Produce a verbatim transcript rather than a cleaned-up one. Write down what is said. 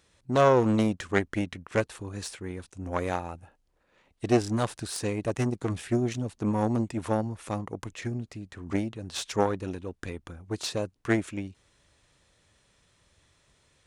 No need to repeat the dreadful history of the Noyade. It is enough to say that in the confusion of the moment Yvonne found opportunity to read and destroy the little paper, which said briefly,